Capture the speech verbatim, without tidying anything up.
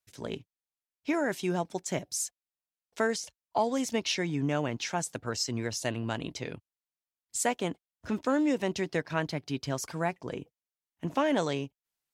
safely. Here are a few helpful tips. First, always make sure you know and trust the person you are sending money to. Second, confirm you have entered their contact details correctly. And finally,